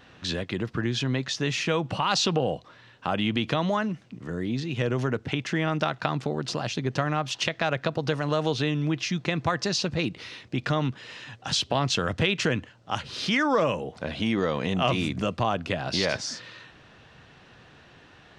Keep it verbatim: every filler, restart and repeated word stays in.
Executive producer makes this show possible. How do you become one? Very easy. Head over to patreon.com forward slash the Guitar Knobs. Check out a couple different levels in which you can participate. Become a sponsor, a patron, a hero. A hero, indeed. Of the podcast. Yes.